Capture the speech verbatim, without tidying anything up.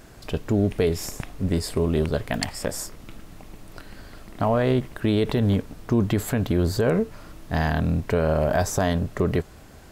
the two page this rule user can access. Now I create a new two different user and uh, assign two different